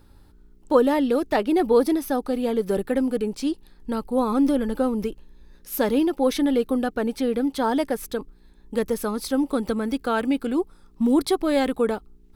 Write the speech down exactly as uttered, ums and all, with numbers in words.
పొలాల్లో తగిన భోజన సౌకర్యాలు దొరకడం గురించి నాకు ఆందోళనగా ఉంది. సరైన పోషణ లేకుండా పనిచేయడం చాలా కష్టం, గత సంవత్సరం కొంతమంది కార్మికులు మూర్ఛపోయారు కూడా.